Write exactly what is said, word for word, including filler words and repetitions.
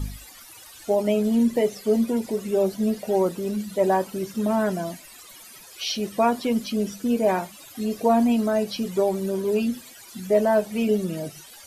Pomenim pe Sfântul Cuvios Nicodim de la Tismana și facem cinstirea icoanei Maicii Domnului de la Vilnius.